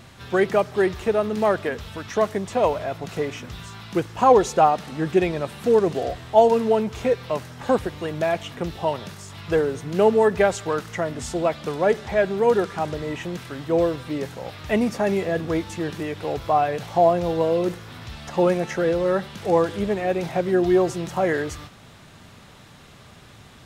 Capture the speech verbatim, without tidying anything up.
Brake upgrade kit on the market for truck and tow applications. With PowerStop, you're getting an affordable, all-in-one kit of perfectly matched components. There is no more guesswork trying to select the right pad and rotor combination for your vehicle. Anytime you add weight to your vehicle by hauling a load, towing a trailer, or even adding heavier wheels and tires,